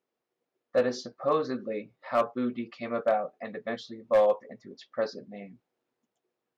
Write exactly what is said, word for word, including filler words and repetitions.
That is supposedly how Budi came about and eventually evolved into its present name.